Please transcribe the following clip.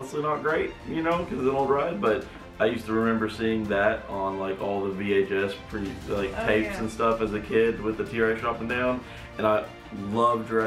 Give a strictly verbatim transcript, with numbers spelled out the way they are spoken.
Honestly not great, you know, because it'll ride, but I used to remember seeing that on like all the V H S pre like oh, tapes yeah. and stuff as a kid with the T-Rex dropping down, and I love Jurassic